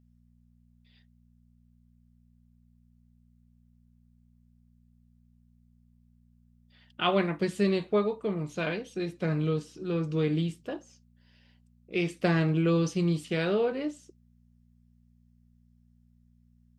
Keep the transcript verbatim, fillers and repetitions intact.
Ah, bueno, pues en el juego, como sabes, están los, los duelistas, están los iniciadores.